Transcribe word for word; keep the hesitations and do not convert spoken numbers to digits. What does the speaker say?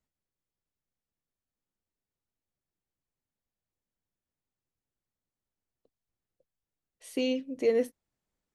Sí, tienes